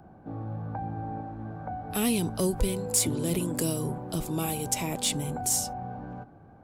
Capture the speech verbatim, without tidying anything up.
I am open to letting go of my attachments.